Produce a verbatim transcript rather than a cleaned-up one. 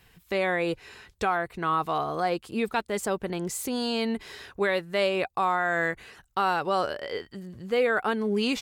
very dark novel. Like, you've got this opening scene where they are, uh, well, they are unleashed